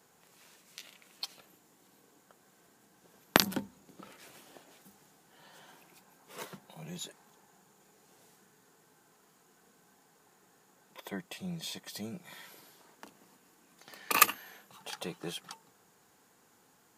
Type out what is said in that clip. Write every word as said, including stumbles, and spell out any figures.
What is it? thirteen sixteen. Let's take this